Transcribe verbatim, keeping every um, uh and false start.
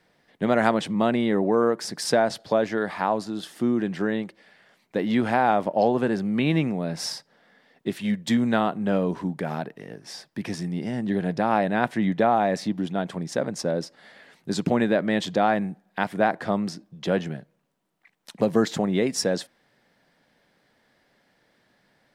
No matter how much money or work, success, pleasure, houses, food, and drink that you have, all of it is meaningless if you do not know who God is. Because in the end, you're going to die. And after you die, as Hebrews nine twenty-seven says, there's appointed that man should die, and after that comes judgment. But verse twenty-eight says,